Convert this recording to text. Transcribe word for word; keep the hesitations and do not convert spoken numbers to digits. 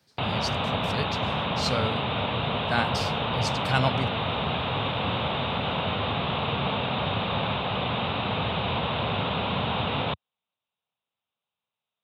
is the profit. So that is, cannot be